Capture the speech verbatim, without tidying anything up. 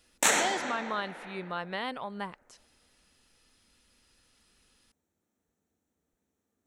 There's my mind for you, my man, on that.